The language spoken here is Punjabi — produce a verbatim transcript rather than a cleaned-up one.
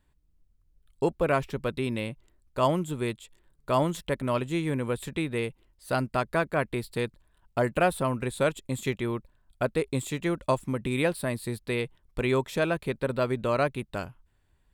ਉਪ ਰਾਸ਼ਟਰਪਤੀ ਨੇ ਕਾਊਨਜ਼ ਵਿੱਚ ਕਾਊਨਜ਼ ਟੈਕਨੋਲੋਜੀ ਯੂਨੀਵਰਸਿਟੀ ਦੇ ਸਾਂਤਾਕਾ ਘਾਟੀ ਸਥਿਤ ਅਲਟਰਾਸਾਊਂਡ ਰਿਸਰਚ ਇੰਸਟੀਟਿਊਟ ਅਤੇ ਇੰਸਟੀਟਿਊਟ ਆਫ਼ ਮੈਟੀਰੀਅਲ ਸਾਇੰਸਜ਼ ਦੇ ਪ੍ਰਯੋਗਸ਼ਾਲਾ ਖੇਤਰ ਦਾ ਵੀ ਦੌਰਾ ਕੀਤਾ।